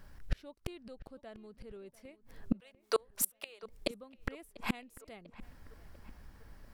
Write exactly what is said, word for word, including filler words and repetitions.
শক্তির দক্ষতার মধ্যে রয়েছে বৃত্ত, স্কেল এবং প্রেস হ্যান্ডস্ট্যান্ড।